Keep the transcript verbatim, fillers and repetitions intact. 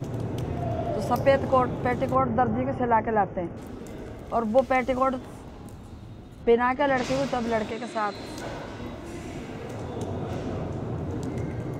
तो सफ़ेद coat petticoat दर्जी के सिला के लाते हैं और वो पेटीकोट पहना के लड़के को तब लड़के के साथ